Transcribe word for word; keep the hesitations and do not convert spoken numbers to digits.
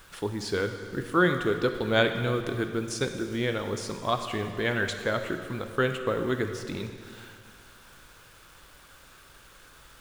he said, referring to a diplomatic note that had been sent to Vienna with some Austrian banners captured from the French by Wittgenstein.